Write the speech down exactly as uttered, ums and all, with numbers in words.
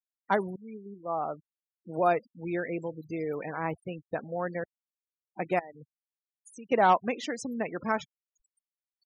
I really love what we are able to do, and I think that more nurses, again, seek it out. Make sure it's something that you're passionate